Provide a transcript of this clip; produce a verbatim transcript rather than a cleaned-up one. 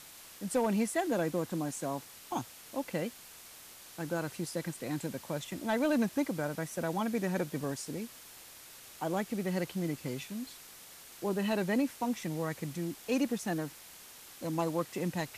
And so when he said that, I thought to myself, huh, okay. I've got a few seconds to answer the question. And I really didn't think about it. I said, I want to be the head of diversity. I'd like to be the head of communications or the head of any function where I could do eighty percent of my work to impact